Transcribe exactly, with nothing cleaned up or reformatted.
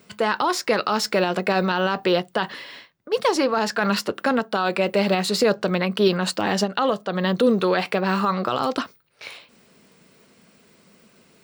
lähteä askel askeleelta käymään läpi, että mitä siinä vaiheessa kannattaa oikein tehdä, jos se sijoittaminen kiinnostaa ja sen aloittaminen tuntuu ehkä vähän hankalalta?